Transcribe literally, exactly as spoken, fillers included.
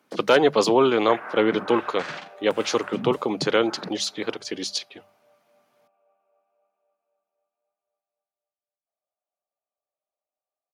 Испытания позволили нам проверить только, я подчеркиваю, только материально-технические характеристики.